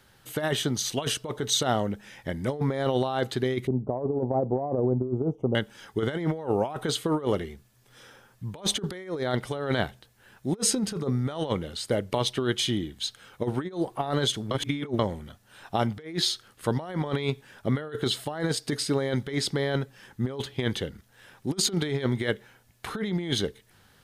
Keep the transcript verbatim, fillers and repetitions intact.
Fashion slush bucket sound, and no man alive today can gargle a vibrato into his instrument with any more raucous virility. Buster Bailey on clarinet. Listen to the mellowness that Buster achieves, a real honest tone. On bass, for my money, America's finest Dixieland bassman, Milt Hinton. Listen to him get pretty music